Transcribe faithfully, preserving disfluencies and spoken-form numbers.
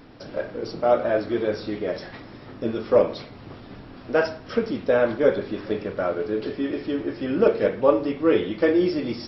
It's about as good as you get in the front. And that's pretty damn good if you think about it. If you, if you, if you look at one degree, you can easily